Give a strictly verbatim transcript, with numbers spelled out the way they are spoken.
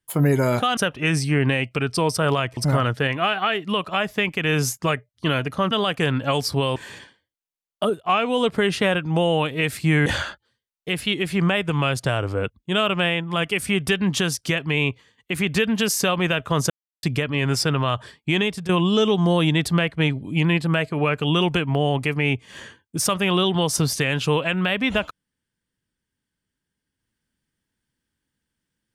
for me to... The concept is unique, but it's also like this yeah. kind of thing. I, I Look, I think it is like, you know, the content like an Elseworld. I, I will appreciate it more if you... If you if you made the most out of it. You know what I mean? Like, if you didn't just get me, if you didn't just sell me that concept to get me in the cinema, you need to do a little more. You need to make me, you need to make it work a little bit more, give me something a little more substantial, and maybe that